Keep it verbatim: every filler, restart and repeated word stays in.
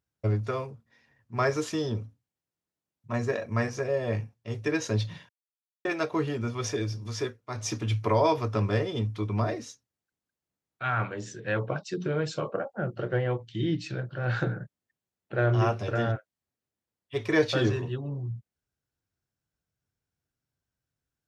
Então, mas assim, mas é mas é é interessante. E na corrida, você você participa de prova também e tudo mais? Ah, mas é, eu participo também só para para ganhar o kit, né, para para Ah, me tá, entendi. para fazer Recreativo. ali um